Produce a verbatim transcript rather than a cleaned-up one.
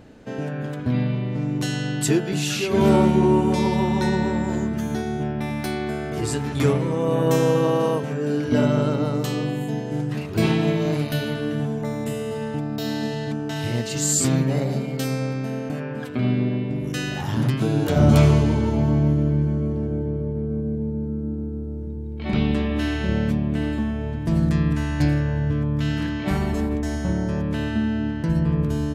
To be sure, isn't your love real? Can't you see me down below?